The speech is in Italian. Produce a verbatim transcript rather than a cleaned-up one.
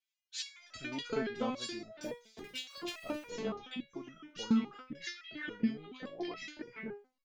Nutre di larve di insetti, crostacei, anfipodi, molluschi, pesciolini e uova di pesce.